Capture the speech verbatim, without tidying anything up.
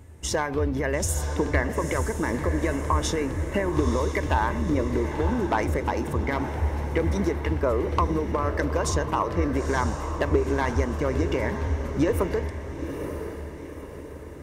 Gonzalez thuộc đảng Phong trào Cách mạng Công dân o xê theo đường lối cánh tả nhận được bốn mươi bảy phẩy bảy phần trăm. Trong chiến dịch tranh cử, ông Nobel cam kết sẽ tạo thêm việc làm, đặc biệt là dành cho giới trẻ. Giới phân tích